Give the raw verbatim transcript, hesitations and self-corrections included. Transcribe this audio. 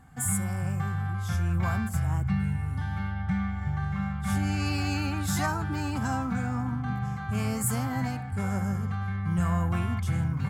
Say she once had me. She showed me her room. Isn't it good? Norwegian wood.